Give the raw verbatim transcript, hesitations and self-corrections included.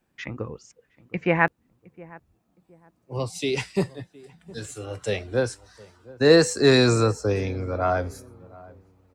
goes. If you have, if you have, if you have. Well, see, this is the thing. This, this is the thing that I've